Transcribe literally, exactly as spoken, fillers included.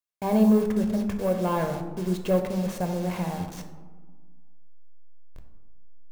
Annie moved with him toward Lyra, who was joking with some of the hands.